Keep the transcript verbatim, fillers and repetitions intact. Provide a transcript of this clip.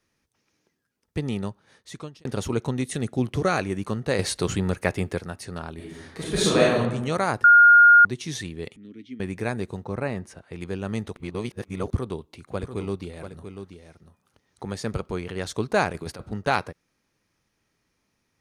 Pennino si concentra sulle condizioni culturali e di contesto sui mercati internazionali, che spesso vengono ignorate e decisive in un regime di grande concorrenza e livellamento di loro prodotti quale quello odierno. Come sempre puoi riascoltare questa puntata